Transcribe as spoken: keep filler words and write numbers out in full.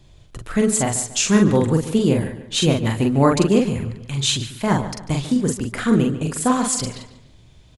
The princess trembled with fear. She had nothing more to give him, and she felt that he was becoming exhausted.